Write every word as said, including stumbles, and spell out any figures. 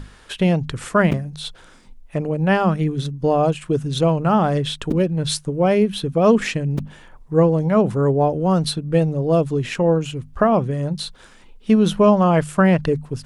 extend to France, and when now he was obliged with his own eyes to witness the waves of ocean rolling over what once had been the lovely shores of Provence, he was well nigh frantic with